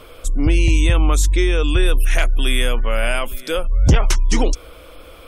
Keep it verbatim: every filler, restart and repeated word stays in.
Me and my skill live happily ever after. Yeah, you gon'